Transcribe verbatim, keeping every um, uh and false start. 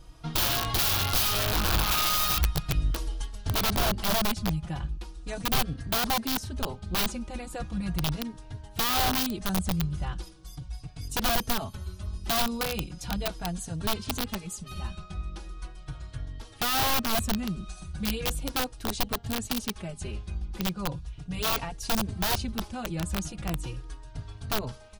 여러분 안녕하십니까? 여기는 미국의 수도 워싱턴에서 보내드리는 브이오에이 방송입니다. 지금부터 브이오에이 저녁 방송을 시작하겠습니다. 브이오에이 방송은 매일 새벽 두 시부터 세 시까지, 그리고 매일 아침 네 시부터 여섯 시까지, 또